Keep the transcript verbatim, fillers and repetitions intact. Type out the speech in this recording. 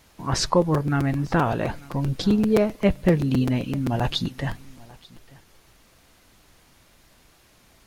A scopo ornamentale, conchiglie e perline in malachite.